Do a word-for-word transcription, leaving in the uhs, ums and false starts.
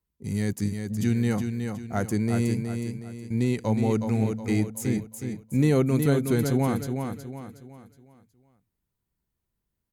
ìyẹn ti junior àti ní ní ọmọ ọdún eighteen ní ọdún twenty twenty one